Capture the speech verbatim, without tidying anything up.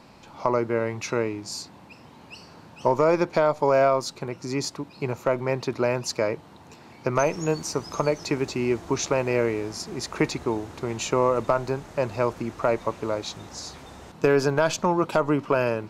hollow-bearing trees. Although the powerful owls can exist in a fragmented landscape, the maintenance of connectivity of bushland areas is critical to ensure abundant and healthy prey populations. There is a national recovery plan